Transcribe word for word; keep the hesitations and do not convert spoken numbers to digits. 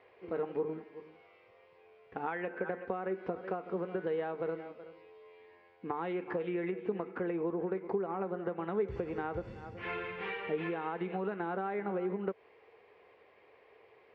பரம்பொருள் தாழ கிடப்பாரை தற்காக்க வந்த தயாபரன் மாய கலி அழித்து மக்களை ஒரு குடைக்குள் ஆள வந்த மனவைப்பதிநாதன் ஐயா ஆதிமூல நாராயண வைகுண்ட